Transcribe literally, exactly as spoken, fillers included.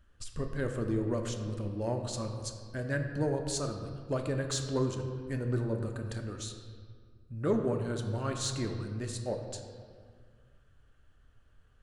Let's prepare for the eruption with a long silence, and then blow up suddenly, like an explosion, in the middle of the contenders. No one has my skill in this art.